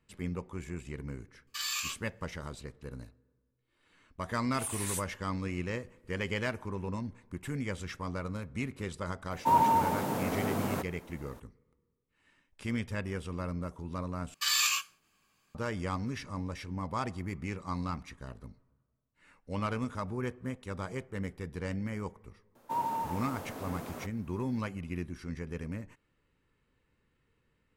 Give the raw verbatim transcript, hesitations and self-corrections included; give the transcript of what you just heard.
bin dokuz yüz yirmi üç İsmet Paşa Hazretlerine. Bakanlar Kurulu Başkanlığı ile Delegeler Kurulu'nun bütün yazışmalarını bir kez daha karşılaştırarak incelemeyi gerekli gördüm. Kimi tel yazılarında kullanılan da yanlış anlaşılma var gibi bir anlam çıkardım. Onarımı kabul etmek ya da etmemekte direnme yoktur. Bunu açıklamak için durumla ilgili düşüncelerimi